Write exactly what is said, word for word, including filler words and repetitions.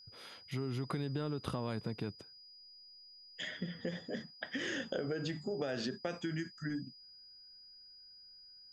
Je, je connais bien le travail, t'inquiète. Eh ben, du coup, bah, j'ai pas tenu plus